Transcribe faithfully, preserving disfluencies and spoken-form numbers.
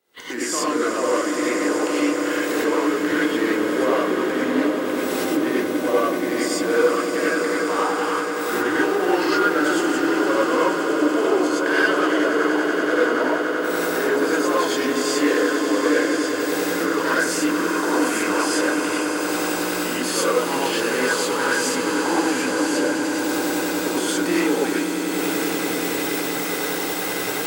Les semble avoir été évoqués dans le cri des voix d'opinion ou des voix des décideurs quelque part. Le projet de la société propose invariablement et aux instances judiciaires modestes le principe de confidentialité. Il seulement génère ce principe de confidentialité pour se dérouler.